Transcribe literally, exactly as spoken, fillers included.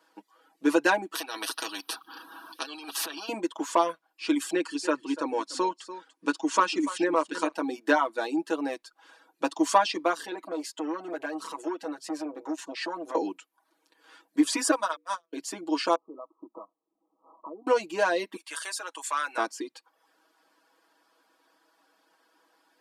בוודאי מבחינה מחקרית. אנו נמצאים בתקופה שלפני קריסת ברית המועצות, בתקופה שלפני מהפכת המידע והאינטרנט, בתקופה שבה חלק מההיסטוריונים עדיין חוו את הנאציזם בגוף ראשון ועוד. בבסיס המאמר הציג ברושה שאלה פשוטה. האם לא הגיעה העת להתייחס אל התופעה הנאצית